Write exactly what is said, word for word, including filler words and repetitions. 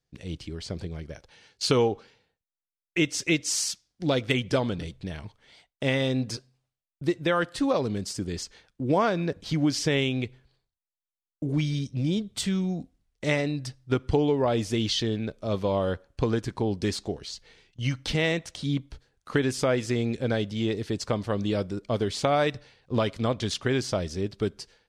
eighty or something like that. So it's it's like they dominate now. And th- there are two elements to this. One, he was saying we need to end the polarization of our political discourse. You can't keep criticizing an idea if it's come from the other, other side, like not just criticize it, but